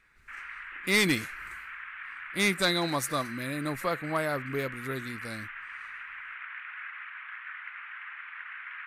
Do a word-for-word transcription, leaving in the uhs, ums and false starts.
Any. Anything on my stomach, man. Ain't no fucking way I'd be able to drink anything.